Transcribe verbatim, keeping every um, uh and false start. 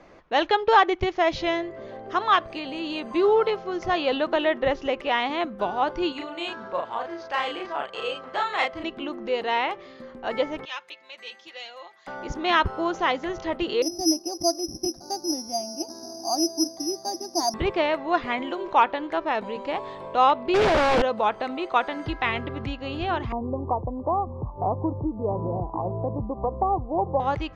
Welcome to Aditya fashion. हम आपके लिए ये ब्यूटीफुल सा येलो कलर ड्रेस लेके आए हैं। बहुत ही यूनिक, बहुत ही स्टाइलिश और एकदम एथनिक लुक दे रहा है। जैसे कि आप पिक में देख ही रहे हो, इसमें आपको साइजेस अड़तीस से लेके छियालीस तक मिल जाएंगे। और ये कुर्ती का जो फैब्रिक है वो हैंडलूम कॉटन का फैब्रिक है। टॉप भी और बॉटम भी कॉटन की पैंट भी दी गई है और हैंडलूम कॉटन का कुर्ती दिया गया है। और इसका जो दुपट्टा वो बहुत ही